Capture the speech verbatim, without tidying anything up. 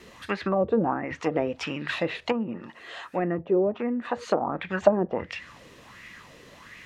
was modernised in eighteen fifteen, when a Georgian facade was added.